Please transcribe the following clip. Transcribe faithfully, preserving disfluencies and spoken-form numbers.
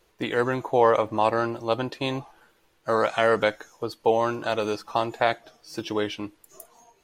The urban core of modern Levantine Arabic was born out of this contact situation.